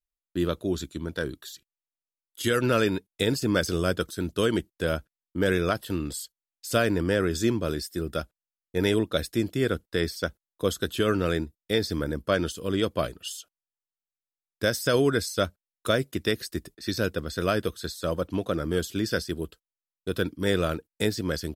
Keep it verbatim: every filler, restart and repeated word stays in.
kuusikymmentäyksi. Journalin ensimmäisen laitoksen toimittaja Mary Lutyens sai ne Mary Zimbalistilta ja ne julkaistiin tiedotteissa, koska Journalin ensimmäinen painos oli jo painossa. Tässä uudessa kaikki tekstit sisältävässä laitoksessa ovat mukana myös lisäsivut, joten meillä on ensimmäisen